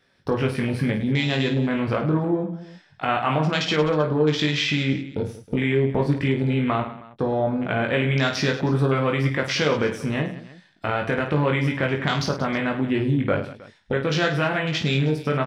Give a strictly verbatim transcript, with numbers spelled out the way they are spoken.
to, že si musíme vymieňať jednu menu za druhú. A, a možno ešte oveľa dôležitejší vplyv pozitívny má to eliminácia kurzového rizika všeobecne, a teda toho rizika, že kam sa tá mena bude hýbať. Pretože ak zahraničný investor